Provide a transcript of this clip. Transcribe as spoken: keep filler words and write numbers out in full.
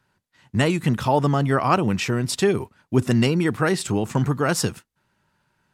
Now you can call them on your auto insurance too with the Name Your Price tool from Progressive.